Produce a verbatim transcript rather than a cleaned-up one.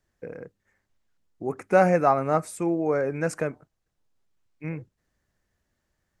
واجتهد على نفسه، والناس كان. مم.